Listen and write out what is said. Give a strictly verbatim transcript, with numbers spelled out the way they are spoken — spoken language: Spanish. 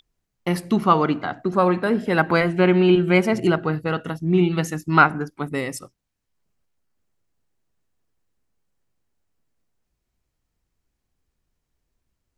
Es tu favorita. Tu favorita dije, la puedes ver mil veces y la puedes ver otras mil veces más después de eso.